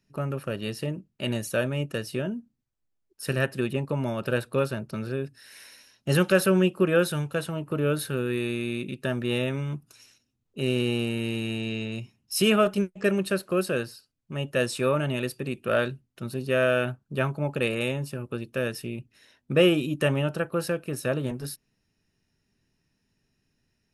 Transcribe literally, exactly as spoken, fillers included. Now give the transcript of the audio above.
cuando fallecen en estado de meditación, se les atribuyen como otras cosas. Entonces, es un caso muy curioso, un caso muy curioso. Y, y también, eh, sí, jo, tiene que ver muchas cosas. Meditación a nivel espiritual. Entonces ya, ya son como creencias o cositas así. Ve, y también otra cosa que estaba leyendo